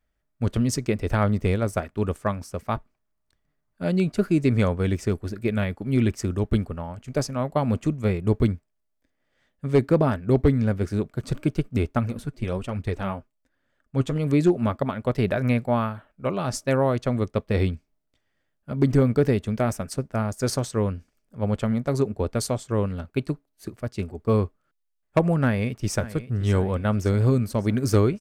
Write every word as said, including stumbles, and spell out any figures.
Một trong những sự kiện thể thao như thế là giải Tour de France ở Pháp. À, nhưng trước khi tìm hiểu về lịch sử của sự kiện này cũng như lịch sử doping của nó, chúng ta sẽ nói qua một chút về doping. Về cơ bản, doping là việc sử dụng các chất kích thích để tăng hiệu suất thi đấu trong thể thao. Một trong những ví dụ mà các bạn có thể đã nghe qua đó là steroid trong việc tập thể hình. À, bình thường cơ thể chúng ta sản xuất ra testosterone, và một trong những tác dụng của testosterone là kích thích sự phát triển của cơ. Hormone này ấy, thì sản xuất nhiều ở nam giới hơn so với nữ giới.